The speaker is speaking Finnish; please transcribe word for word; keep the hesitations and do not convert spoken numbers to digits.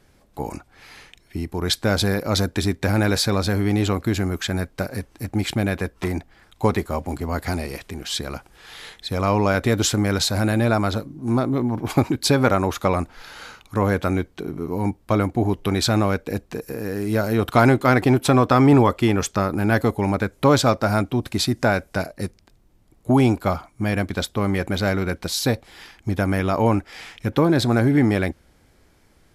Viipurista ja se asetti sitten hänelle sellaisen hyvin ison kysymyksen, että et, et miksi menetettiin kotikaupunki, vaikka hän ei ehtinyt siellä, siellä olla. Ja tietyssä mielessä hänen elämänsä, mä nyt sen verran uskallan rohjeta, nyt on paljon puhuttu, niin sanoo, että, että, ja jotka ainakin nyt sanotaan minua kiinnostaa ne näkökulmat, että toisaalta hän tutki sitä, että, että kuinka meidän pitäisi toimia, että me säilytettäisiin se, mitä meillä on. Ja toinen semmoinen hyvin mielenkiintoinen